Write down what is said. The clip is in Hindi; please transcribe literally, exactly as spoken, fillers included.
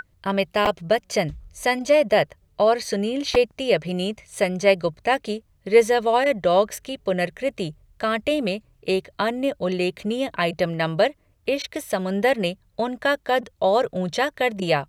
अमिताभ बच्चन, संजय दत्त और सुनील शेट्टी अभिनीत संजय गुप्ता की 'रिज़र्वायर डॉग्स' की पुनर्कृति 'कांटे' में एक अन्य उल्लेखनीय आइटम नंबर 'इश्क समुंदर' ने उनका कद और ऊंचा कर दिया।